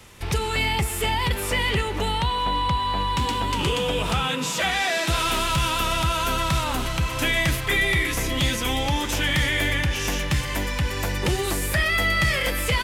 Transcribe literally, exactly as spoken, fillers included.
Tu jest serce любов. Луганщина, ти в пісні звучиш. У серця